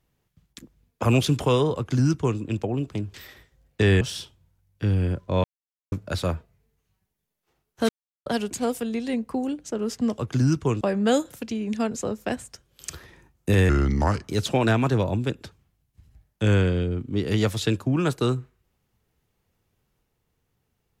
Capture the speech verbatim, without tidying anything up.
Har du nogensinde prøvet at glide på en, en bowlingbane? Øh, øh, og altså... Har, har du taget for lille en kugle, så du sådan og glide på en... røg med, fordi din hånd sad fast? Øh, nej. Jeg tror nærmere, det var omvendt. Øh, jeg får sendt kuglen afsted.